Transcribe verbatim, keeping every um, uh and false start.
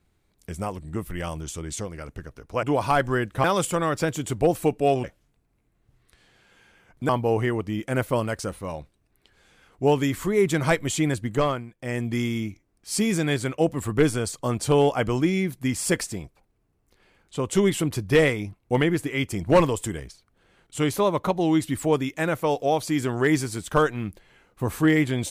It's not looking good for the Islanders, so they certainly got to pick up their play. Do a hybrid. Now let's turn our attention to both football. Combo here with the N F L and X F L. Well, the free agent hype machine has begun, and the season isn't open for business until, I believe, the sixteenth. So two weeks from today, or maybe it's the eighteenth, one of those two days. So you still have a couple of weeks before the N F L offseason raises its curtain for free agents